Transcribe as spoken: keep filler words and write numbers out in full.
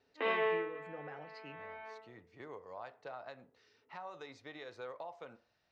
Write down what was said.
skewed view of normality. Yeah, skewed view, all right. Uh, and how are these videos? They're often